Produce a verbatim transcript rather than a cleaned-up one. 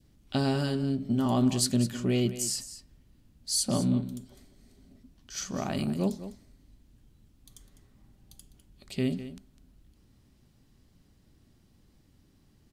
And now I'm just going to create some triangle. Okay.